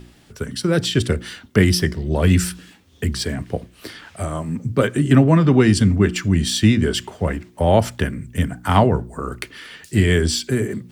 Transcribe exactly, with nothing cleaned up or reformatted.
thing. So that's just a basic life example. Um, but, you know, one of the ways in which we see this quite often in our work is uh,